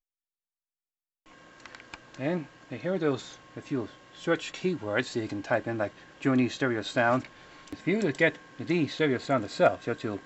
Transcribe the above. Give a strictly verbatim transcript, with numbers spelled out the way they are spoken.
And here are those a few search keywords that you can type in, like Journey Stereo Sound. If you were to get the Stereo Sound itself, you have to